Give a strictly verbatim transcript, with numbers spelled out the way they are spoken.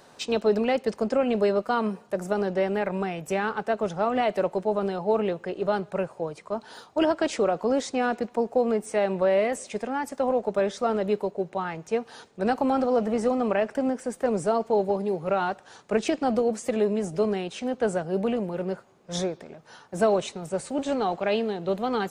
Повідомляють підконтрольні бойовикам так званої Де Ен Ер медіа, а також гауляйтер окупованої Горлівки Іван Приходько. Ольга Качура, колишня підполковниця Ем Ве Ес, з чотирнадцятого року перейшла на бік окупантів. Вона командувала дивізіоном реактивних систем залпового вогню «Град», причетна до обстрілів міст Донеччини та загибелі мирних жителів. Заочно засуджена Україною до дванадцяти